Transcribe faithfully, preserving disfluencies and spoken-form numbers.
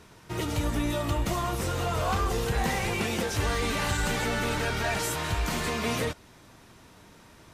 And you'll be on the walls of the Hall of Fame. You can be the greatest, you can be the best, you can be the